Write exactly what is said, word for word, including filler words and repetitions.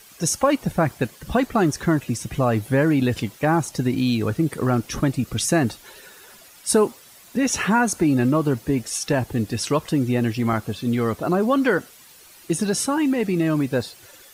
despite the fact that the pipelines currently supply very little gas to the E U, I think around twenty percent. So this has been another big step in disrupting the energy market in Europe. And I wonder, is it a sign maybe, Naomi, that